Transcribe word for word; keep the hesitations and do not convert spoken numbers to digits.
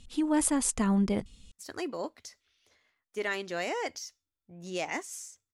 He was astounded. Instantly booked. Did I enjoy it? Yes.